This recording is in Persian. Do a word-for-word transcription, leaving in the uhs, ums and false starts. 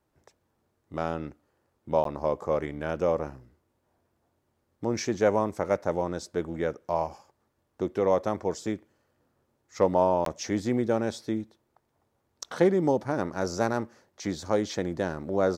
من با آنها کاری ندارم. منشی جوان فقط توانست بگوید آه. دکتر حاتم پرسید شما چیزی می دانستید؟ خیلی مبهم. از زنم چیزهایی شنیدم. او از